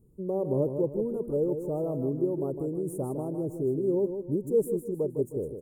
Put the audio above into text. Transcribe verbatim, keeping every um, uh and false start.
માં મહત્વપૂર્ણ પ્રયોગશાળા મૂલ્યો માટેની સામાન્ય શ્રેણીઓ નીચે સૂચિબદ્ધ છે.